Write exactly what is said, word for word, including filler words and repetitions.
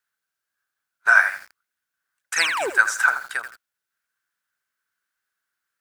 Nej, tänk inte ens tanken.